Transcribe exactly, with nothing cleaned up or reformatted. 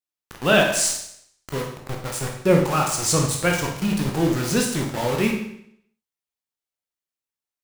Let's put their glass has some special heat and cold resisting quality.